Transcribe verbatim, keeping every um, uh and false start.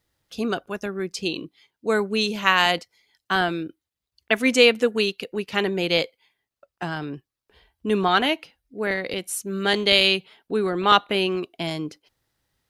came up with a routine where we had um, every day of the week, we kind of made it um, mnemonic, where it's Monday, we were mopping and